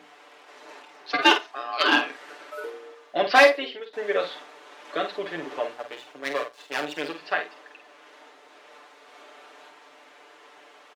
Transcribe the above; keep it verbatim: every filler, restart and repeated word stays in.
Und zeitlich müssten wir das ganz gut hinbekommen, habe ich. Oh mein Gott, wir haben nicht mehr so viel Zeit.